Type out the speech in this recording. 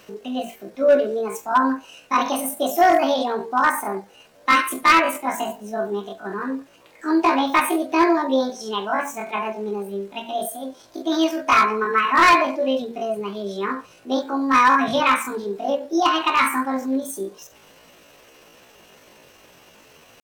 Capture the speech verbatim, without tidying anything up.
Empresas do Futuro e Minas Forma, para que essas pessoas da região possam participar desse processo de desenvolvimento econômico, como também facilitando o ambiente de negócios através do Minas Livre para crescer, que tem resultado em uma maior abertura de empresas na região, bem como maior geração de emprego e arrecadação para os municípios.